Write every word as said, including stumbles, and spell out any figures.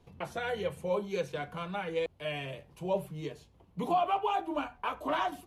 asa ye four years ya kan na ye eh twelve years because babo aduma akura